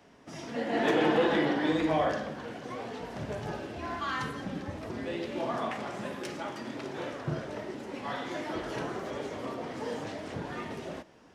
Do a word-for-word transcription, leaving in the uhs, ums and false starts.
They've been working really hard. You're awesome. You are awesome. I think this sounds really good. Are you?